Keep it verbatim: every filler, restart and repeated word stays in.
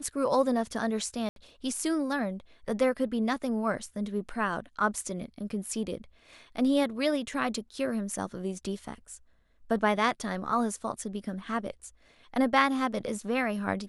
grew old enough to understand, he soon learned that there could be nothing worse than to be proud, obstinate, and conceited, and he had really tried to cure himself of these defects. But by that time all his faults had become habits, and a bad habit is very hard to